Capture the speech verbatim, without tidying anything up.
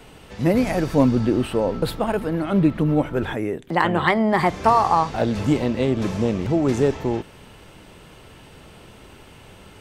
ماني عارف وين بدي اوصل، بس بعرف انه عندي طموح بالحياه، لانه عندنا هالطاقه. الدي ان اي اللبناني هو ذاته